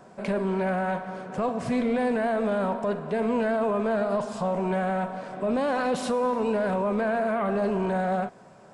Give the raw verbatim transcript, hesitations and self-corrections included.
فاغفر لنا ما قدمنا وما أخرنا وما أسررنا وما أعلنا